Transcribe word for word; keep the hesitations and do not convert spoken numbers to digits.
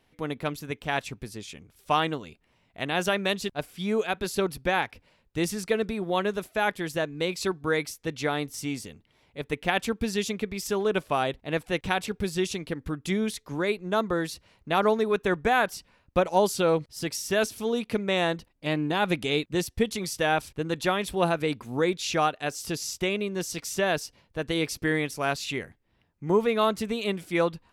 when it comes to the catcher position, finally. And as I mentioned a few episodes back, this is going to be one of the factors that makes or breaks the Giants' season. If the catcher position can be solidified, and if the catcher position can produce great numbers, not only with their bats, but also successfully command and navigate this pitching staff, then the Giants will have a great shot at sustaining the success that they experienced last year. Moving on to the infield,